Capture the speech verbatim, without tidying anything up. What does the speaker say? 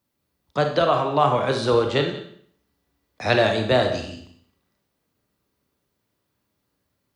قدرها الله عز وجل على عباده.